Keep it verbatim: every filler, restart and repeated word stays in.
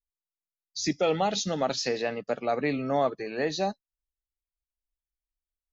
Si pel març no marceja ni per l'abril no abrileja.